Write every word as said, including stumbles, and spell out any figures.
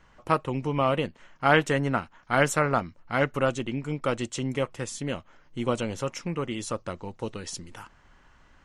파 동부마을인 알-제니나, 알-살람, 알-브라질 인근까지 진격했으며 이 과정에서 충돌이 있었다고 보도했습니다.